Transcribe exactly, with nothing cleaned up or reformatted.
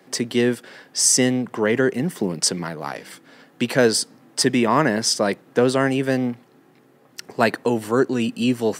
to give sin greater influence in my life. Because to be honest, like those aren't even like overtly evil